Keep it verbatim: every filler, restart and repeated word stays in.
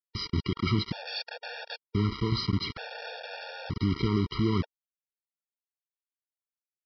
quelque chose qui est un peu senti. Du faire le tour.